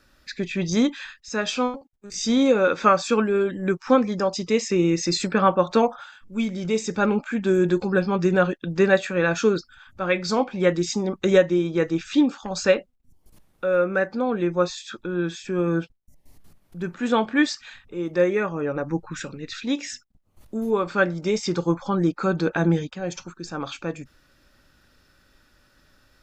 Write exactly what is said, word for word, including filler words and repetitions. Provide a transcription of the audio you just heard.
ce que tu dis, sachant aussi, euh, enfin sur le, le point de l'identité, c'est c'est super important. Oui, l'idée c'est pas non plus de, de complètement déna- dénaturer la chose. Par exemple, il y a des ciné- il y a des il y a des films français. Euh, maintenant, on les voit su- euh, sur- de plus en plus, et d'ailleurs, il y en a beaucoup sur Netflix. Où, euh, enfin, l'idée c'est de reprendre les codes américains, et je trouve que ça marche pas du tout.